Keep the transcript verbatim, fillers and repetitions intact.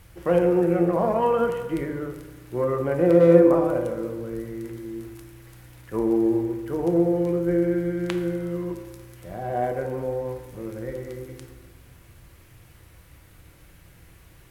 Friends and all that's dear were many miles away. Told, told Bill, sad and mournful day.